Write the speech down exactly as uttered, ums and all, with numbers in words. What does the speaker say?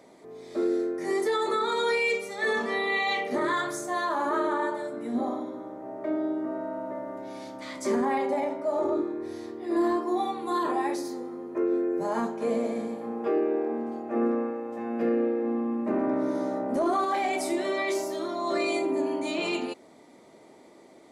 그저 너의 등을 감싸 안으며 다 잘 될 거라고 말할 수밖에.